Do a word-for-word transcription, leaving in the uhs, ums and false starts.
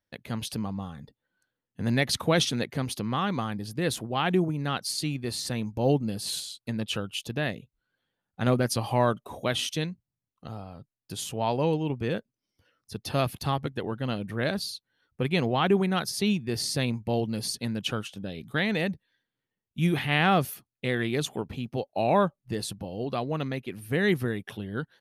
that comes to my mind. And the next question that comes to my mind is this: why do we not see this same boldness in the church today? I know that's a hard question uh, to swallow a little bit. It's a tough topic that we're going to address. But again, why do we not see this same boldness in the church today? Granted, you have areas where people are this bold. I want to make it very, very clear